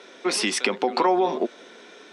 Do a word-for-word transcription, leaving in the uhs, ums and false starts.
російським покровом